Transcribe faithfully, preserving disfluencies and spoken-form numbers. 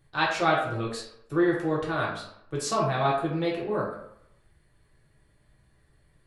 I tried for the hooks three or four times, but somehow I couldn't make it work.